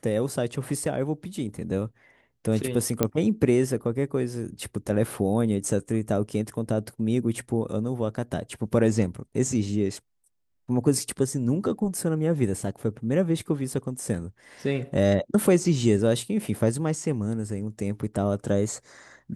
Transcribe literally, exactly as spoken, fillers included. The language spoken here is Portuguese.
até o site oficial eu vou pedir, entendeu? Então, é tipo Sim. assim, qualquer empresa, qualquer coisa, tipo telefone, etc e tal, que entre em contato comigo, tipo, eu não vou acatar. Tipo, por exemplo, esses dias, uma coisa que, tipo assim, nunca aconteceu na minha vida, sabe? Foi a primeira vez que eu vi isso acontecendo. Sim. É, não foi esses dias, eu acho que, enfim, faz umas semanas aí, um tempo e tal atrás.